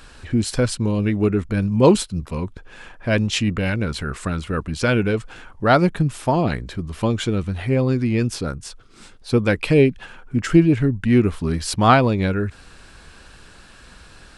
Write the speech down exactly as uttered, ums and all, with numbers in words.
whose testimony would have been most invoked hadn't she been, as her friend's representative, rather confined to the function of inhaling the incense, so that Kate, who treated her beautifully, smiling at her,